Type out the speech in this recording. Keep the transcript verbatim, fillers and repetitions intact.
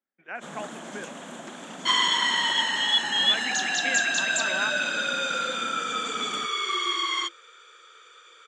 That's called dismissal. When I get your kid, I